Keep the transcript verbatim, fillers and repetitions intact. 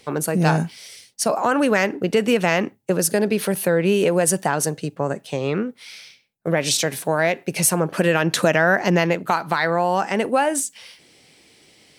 moments like yeah. that. So on we went. We did the event. It was going to be for thirty. It was a thousand people that came, registered for it because someone put it on Twitter and then it got viral. And it was,